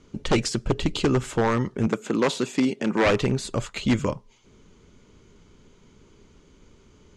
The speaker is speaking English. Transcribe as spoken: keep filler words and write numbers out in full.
takes a particular form in the philosophy and writings of Khiva.